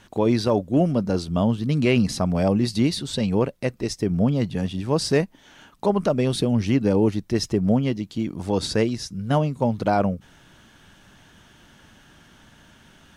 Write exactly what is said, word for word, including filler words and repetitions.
coisa alguma das mãos de ninguém. Samuel lhes disse: o Senhor é testemunha diante de você, como também o seu ungido é hoje testemunha de que vocês não encontraram